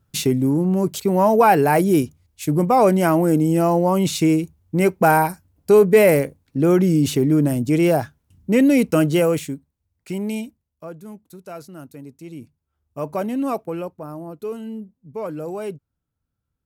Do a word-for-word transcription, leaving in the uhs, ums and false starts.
òṣèlú mú kí wọ́n wà láàyè, ṣùgbọ́n báwo ni àwọn ènìyàn wọn ń ṣe nípa tó bẹ́ẹ̀ lórí ìṣèlú Nàìjíríà? Nínú ìtànjẹ oṣù kínní ọdún two thousand twenty-three, ọ̀kan nínú ọ̀pọ̀lọpọ̀ àwọn tó ń bọ̀ lọ́wọ́